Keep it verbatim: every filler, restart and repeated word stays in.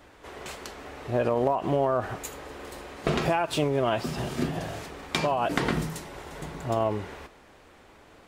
had a lot more patching than I thought. Um,